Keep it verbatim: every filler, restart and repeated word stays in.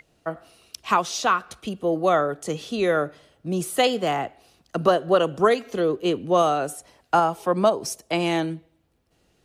how shocked people were to hear me say that, but what a breakthrough it was uh, for most. And